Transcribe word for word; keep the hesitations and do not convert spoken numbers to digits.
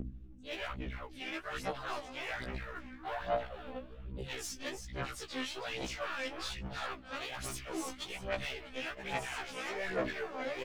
Yeah, you know, universal healthcare is, is constitutionally enshrined, um, but it has to be, you know,